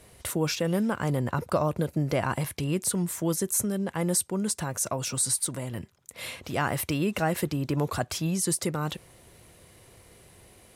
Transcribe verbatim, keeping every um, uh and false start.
Vorstellen, einen Abgeordneten der AfD zum Vorsitzenden eines Bundestagsausschusses zu wählen. Die AfD greife die Demokratie systematisch